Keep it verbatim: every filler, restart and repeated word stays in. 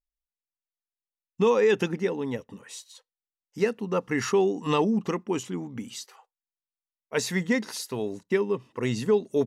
Но это к делу не относится. Я туда пришел на утро после убийства. Освидетельствовал тело, произвел